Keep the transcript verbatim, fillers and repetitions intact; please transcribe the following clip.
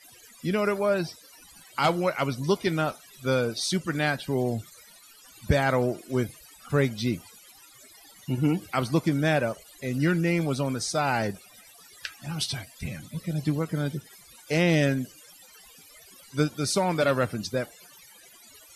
You know what it was? I, w- I was looking up the Supernatural battle with Craig G. Mm-hmm. I was looking that up, and your name was on the side. And I was like, damn, what can I do? What can I do? And the the song that I referenced, that